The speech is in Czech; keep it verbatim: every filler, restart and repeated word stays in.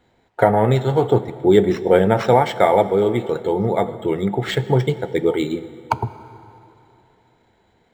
Kanóny tohoto typu je vyzbrojena celá škála bojových letounů a vrtulníků všech možných kategorií.